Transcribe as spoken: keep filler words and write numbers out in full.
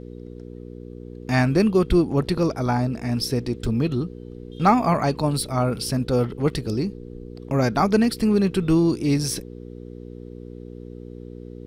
and then go to vertical align and set it to middle. Now our icons are centered vertically. Alright, now the next thing we need to do is